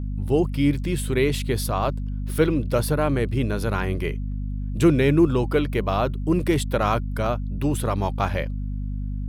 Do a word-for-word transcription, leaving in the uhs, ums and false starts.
वो कीर्ति सुरेश के साथ फिल्म दसरा में भी नजर आएंगे, जो नेनू लोकल के बाद उनके इश्तराक का दूसरा मौका है।